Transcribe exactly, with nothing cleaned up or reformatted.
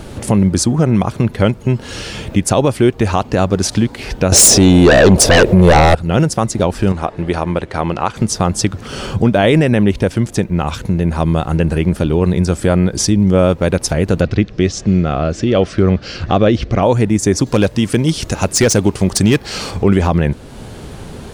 von den Besuchern machen könnten. Die Zauberflöte hatte aber das Glück, dass sie im zweiten Jahr neunundzwanzig Aufführungen hatten. Wir haben bei der Kammern achtundzwanzig und eine, nämlich der fünfzehnten achten, den haben wir an den Regen verloren. Insofern sind wir bei der zweiten oder drittbesten äh, Seeaufführung. Aber ich brauche diese Superlative nicht. Hat sehr, sehr gut funktioniert und wir haben einen